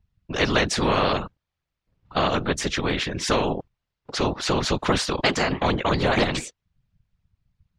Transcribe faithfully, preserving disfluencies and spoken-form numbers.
it led to a a good situation. So so so so Crystal, and then on on your end.